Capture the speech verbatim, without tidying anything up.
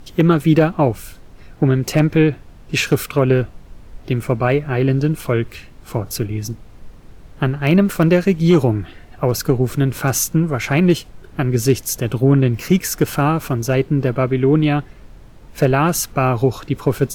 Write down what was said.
immer wieder auf, um im Tempel die Schriftrolle dem vorbeieilenden Volk vorzulesen. An einem von der Regierung ausgerufenen Fasten, wahrscheinlich angesichts der drohenden Kriegsgefahr von Seiten der Babylonier, verlas Baruch die Prophetie